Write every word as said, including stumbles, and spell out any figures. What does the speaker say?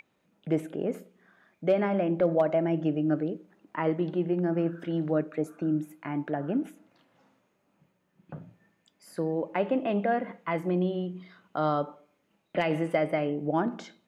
this case. Then I'll enter what am I giving away. I'll be giving away free WordPress themes and plugins. So I can enter as many uh, prizes as I want.